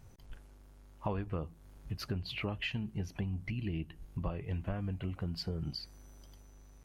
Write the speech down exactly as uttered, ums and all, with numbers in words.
However, its construction is being delayed by environmental concerns.